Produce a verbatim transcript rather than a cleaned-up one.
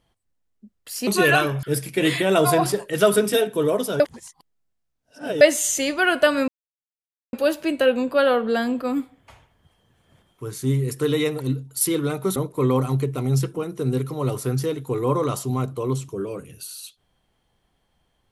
Sí, pero, Considerado. Es que creí que era la ausencia, es la ausencia del color, ¿sabes? Ay, pues sí, pero también puedes pintar con color blanco. pues sí, estoy leyendo. el- sí, el blanco es un color, aunque también se puede entender como la ausencia del color o la suma de todos los colores.